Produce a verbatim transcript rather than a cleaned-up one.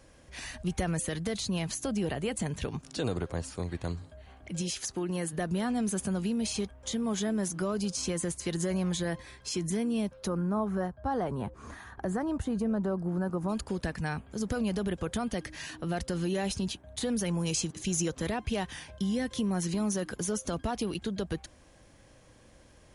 Witamy serdecznie w studiu Radia Centrum. Dzień dobry Państwu, witam. Dziś wspólnie z Damianem zastanowimy się, czy możemy zgodzić się ze stwierdzeniem, że siedzenie to nowe palenie. Zanim przejdziemy do głównego wątku, tak na zupełnie dobry początek, warto wyjaśnić, czym zajmuje się fizjoterapia i jaki ma związek z osteopatią. I tu dopyt...